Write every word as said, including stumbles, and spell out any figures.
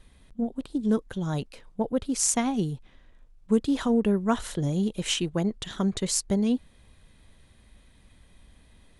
What would he look like? What would he say? Would he hold her roughly if she went to Hunter Spinney?